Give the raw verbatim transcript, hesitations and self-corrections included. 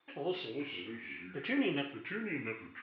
Also, the tuning network.